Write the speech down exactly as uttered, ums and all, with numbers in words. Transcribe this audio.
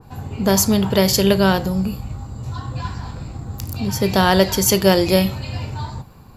दस minute pressure लगा दूँगी जिससे दाल अच्छे से गल जाए।